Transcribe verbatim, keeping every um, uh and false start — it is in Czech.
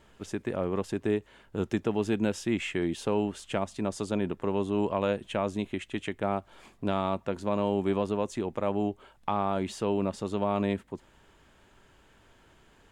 City a Eurocity. Tyto vozy dnes již jsou z části nasazeny do provozu, ale část z nich ještě čeká na takzvanou vyvazovací opravu a jsou nasazovány v pod...